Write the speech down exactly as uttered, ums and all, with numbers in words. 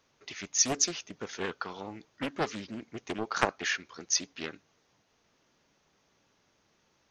identifiziert sich die Bevölkerung überwiegend mit demokratischen Prinzipien.